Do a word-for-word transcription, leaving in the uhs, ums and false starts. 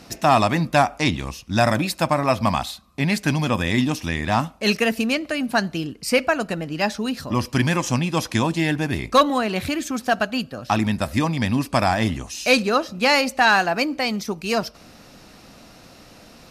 Está a la venta Ellos, la revista para las mamás. En este número de Ellos leerá: el crecimiento infantil, sepa lo que me dirá su hijo. Los primeros sonidos que oye el bebé. Cómo elegir sus zapatitos. Alimentación y menús para Ellos. Ellos ya está a la venta en su kiosco.